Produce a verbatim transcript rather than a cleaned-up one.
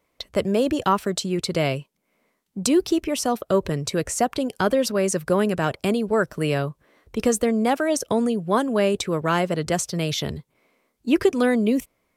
that may be offered to you today. Do keep yourself open to accepting others' ways of going about any work, Leo, because there never is only one way to arrive at a destination. You could learn new things